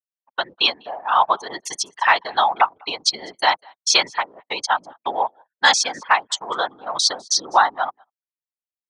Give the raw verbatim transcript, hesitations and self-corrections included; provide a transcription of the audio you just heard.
分店的，然后或者是自己开的那种老店，其实在仙台也非常的多。那仙台除了牛舌之外呢，